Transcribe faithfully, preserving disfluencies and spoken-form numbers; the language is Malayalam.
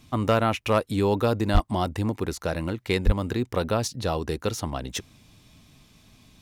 അന്താരാഷ്ട്ര യോഗാ ദിന മാധ്യമ പുരസ്കാരങ്ങൾ കേന്ദ്രമന്ത്രി പ്രകാശ് ജാവ്ദേക്കർ സമ്മാനിച്ചു.